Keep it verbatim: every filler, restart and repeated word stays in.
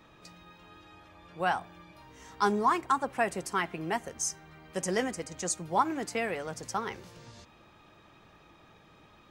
Well, unlike other prototyping methods that are limited to just one material at a time,